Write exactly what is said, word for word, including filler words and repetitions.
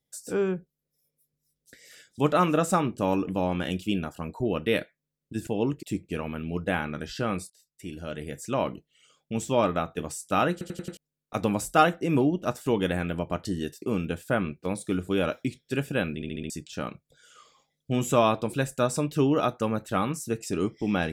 Mm. Vårt andra samtal var med en kvinna från K D. Det folk tycker om en modernare könstillhörighetslag. Hon svarade att det var starkt, att de var starkt emot att frågade henne vad partiet under femton skulle få göra yttre förändringar i sitt kön. Hon sa att de flesta som tror att de är trans växer upp och märker